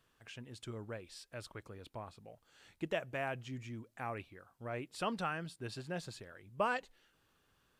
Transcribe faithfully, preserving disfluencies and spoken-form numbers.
action is to erase as quickly as possible. Get that bad juju out of here, right? Sometimes this is necessary, but